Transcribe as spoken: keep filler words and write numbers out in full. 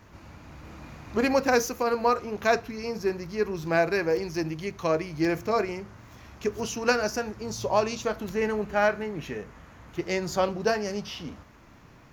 ولی متاسفانه ما اینقدر توی این زندگی روزمره و این زندگی کاری گرفتاریم که اصولا اصلا این سوال هیچ وقت تو ذهنمون طرح نمیشه که انسان بودن یعنی چی.